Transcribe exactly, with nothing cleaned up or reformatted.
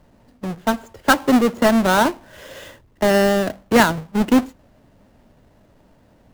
Fast, fast im Dezember. Äh, ja, wie geht's